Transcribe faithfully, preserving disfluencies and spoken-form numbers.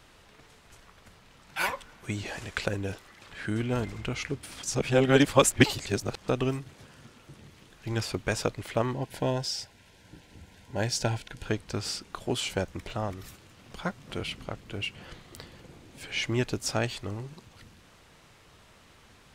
Ui, eine kleine Höhle, ein Unterschlupf. Was habe ich halt gehört? Die Frost wichtig. Hier ist Nacht da drin. Ring des verbesserten Flammenopfers. Meisterhaft geprägtes Großschwertenplan. Praktisch, praktisch. Verschmierte Zeichnung.